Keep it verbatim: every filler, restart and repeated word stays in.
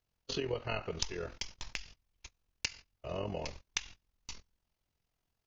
see what happens here. Come on.